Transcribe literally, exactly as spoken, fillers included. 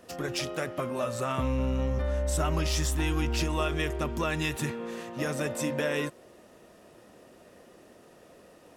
прочитать по глазам. Самый счастливый человек на планете, я за тебя и